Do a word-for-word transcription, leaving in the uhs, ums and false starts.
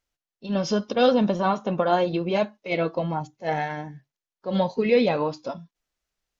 Y nosotros empezamos temporada de lluvia, pero como hasta como julio y agosto.